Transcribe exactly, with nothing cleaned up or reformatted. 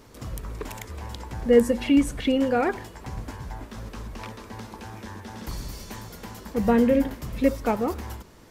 There's a free screen guard, a bundled flip cover,